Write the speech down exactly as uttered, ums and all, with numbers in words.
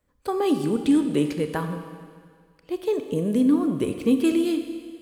تو میں یوٹیوب دیکھ لیتا ہوں، لیکن ان دنوں دیکھنے کے لیے